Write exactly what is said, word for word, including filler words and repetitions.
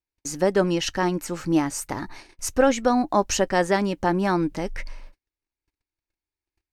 Zwe do mieszkańców miasta z prośbą o przekazanie pamiątek